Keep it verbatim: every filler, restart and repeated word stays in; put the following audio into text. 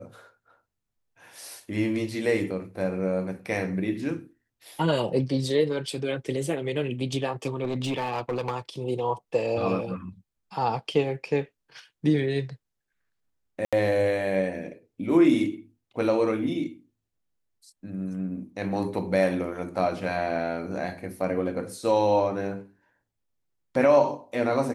il Invigilator per, per Cambridge. Ah, il vigilator c'è durante l'esame, non il vigilante, quello che gira con la macchina di No, notte. no. Ah, ok, ok. Dimmi, dimmi. Eh, lui, quel lavoro lì, mh, è molto bello in realtà, cioè, ha a che fare con le persone, però è una cosa